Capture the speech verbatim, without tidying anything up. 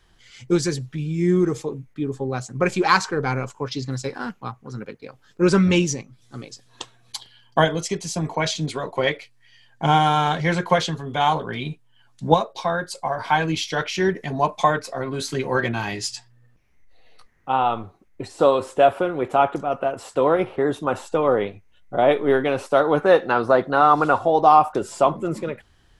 It was this beautiful, beautiful lesson. But if you ask her about it, of course, she's going to say, ah, well, it wasn't a big deal. But it was amazing, amazing. All right, let's get to some questions real quick. Uh, here's a question from Valerie. What parts are highly structured and what parts are loosely organized? Um, so, Stefan, we talked about that story. Here's my story. All right, we were going to start with it, and I was like, no, I'm going to hold off because something's going to